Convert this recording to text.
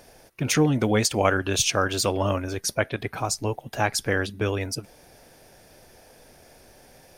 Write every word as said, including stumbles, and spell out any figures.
Controlling the wastewater discharges alone is expected to cost local taxpayers billions of dollars.